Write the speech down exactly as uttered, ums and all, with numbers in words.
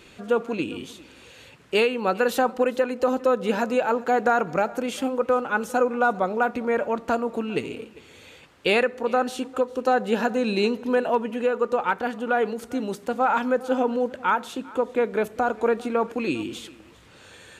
Police. এই মাদ্রাসা পরিচালিত হতো জিহাদি আল কায়দার ভ্রাতৃ সংগঠন আনসারুল্লাহ বাংলা টিমের অর্থানুকূল্যে। এর প্রধান শিক্ষক তথা জিহাদি লিঙ্কম্যান অভিযোগে গত আঠাশ জুলাই মুফতি মুস্তাফা আহমেদ সহ মোট আট শিক্ষককে গ্রেফতার করেছিল পুলিশ।